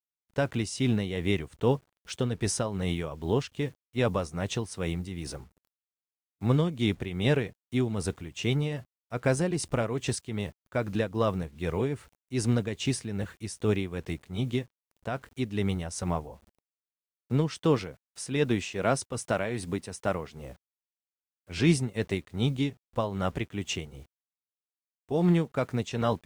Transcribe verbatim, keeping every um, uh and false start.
Так ли сильно я верю в то, что написал на ее обложке и обозначил своим девизом? Многие примеры и умозаключения оказались пророческими как для главных героев из многочисленных историй в этой книге, так и для меня самого. Ну что же, в следующий раз постараюсь быть осторожнее. Жизнь этой книги полна приключений. Помню, как начинал